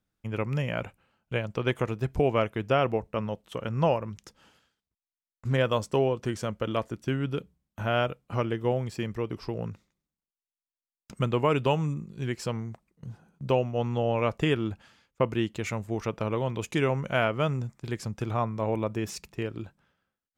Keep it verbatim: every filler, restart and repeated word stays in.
de ner rent. Och det är klart att det påverkar ju där borta något så enormt. Medan då till exempel Latitude här höll igång sin produktion. Men då var det de liksom de och några till fabriker som fortsatte hålla igång. Då skulle de även liksom tillhandahålla disk till